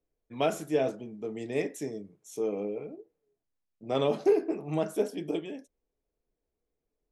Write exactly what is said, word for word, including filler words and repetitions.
Man City has been dominating, so no, no, Man City has been dominating.